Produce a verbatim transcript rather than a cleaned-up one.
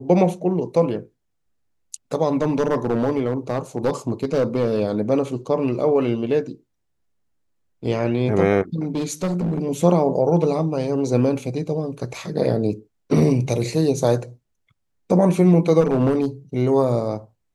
ربما في كل إيطاليا. طبعا ده مدرج روماني لو أنت عارفه، ضخم كده، ب- يعني بنى في القرن الأول الميلادي. يعني طبعا تمام. كان بيستخدم المصارعة والعروض العامة أيام زمان، فدي طبعا كانت حاجة يعني تاريخية ساعتها. طبعا في المنتدى الروماني اللي هو